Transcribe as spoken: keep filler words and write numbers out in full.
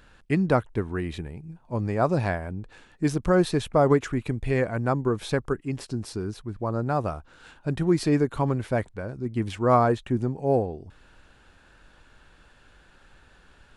Inductive reasoning, on the other hand, is the process by which we compare a number of separate instances with one another until we see the common factor that gives rise to them all.